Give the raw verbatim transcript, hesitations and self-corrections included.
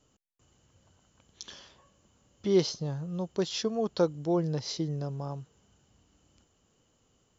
песня ну почему так больно сильно мам